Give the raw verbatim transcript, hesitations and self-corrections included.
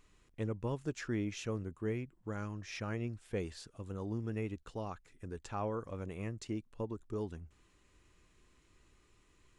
and above the tree shone the great, round, shining face of an illuminated clock in the tower of an antique public building.